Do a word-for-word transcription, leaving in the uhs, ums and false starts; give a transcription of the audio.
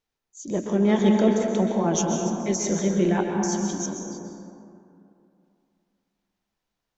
Si la première récolte fut encourageante, elle se révéla insuffisante.